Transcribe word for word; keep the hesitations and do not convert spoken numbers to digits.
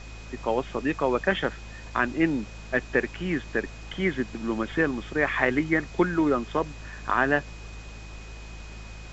والصديقة، وكشف عن ان التركيز تركيز الدبلوماسية المصرية حاليا كله ينصب على